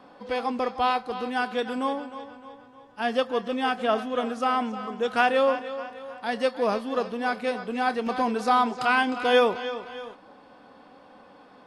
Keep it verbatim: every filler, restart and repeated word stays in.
पैगंबर पाक दुनिया के दिनो ऐं जेको दुनिया के हजूर निज़ाम ॾेखारियो ऐं जेको हजूर दुनिया के दुनिया जे मथों निज़ाम कायम कयो